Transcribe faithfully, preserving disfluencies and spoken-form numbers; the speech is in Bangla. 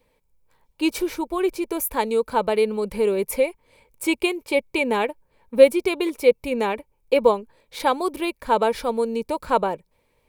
কিছু সুপরিচিত স্থানীয় খাবারের মধ্যে রয়েছে চিকেন চেট্টিনাড়, ভেজিটেবল চেট্টিনাড় এবং সামুদ্রিক খাবার সমন্বিত খাবার।